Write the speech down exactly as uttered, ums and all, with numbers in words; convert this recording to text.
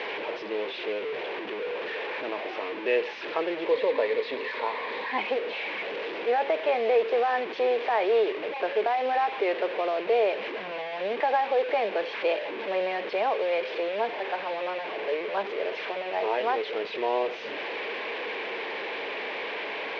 活動しているななこさんです。簡単に自己紹介よろしいですか？はい、岩手県で一番小さい、えっと、普代村っていうところであの認可外保育園としてこの犬幼稚園を運営しています高浜ななこと言います。よろしくお願いします。はい、よろしくお願いします。